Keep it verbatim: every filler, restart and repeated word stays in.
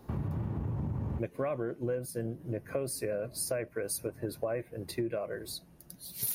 McRobert lives in Nicosia, Cyprus with his wife and two daughters.